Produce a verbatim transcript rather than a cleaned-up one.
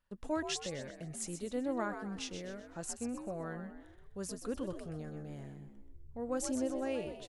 The porch there, and seated in a rocking chair, husking corn, was a good-looking young man. Or was he middle-aged?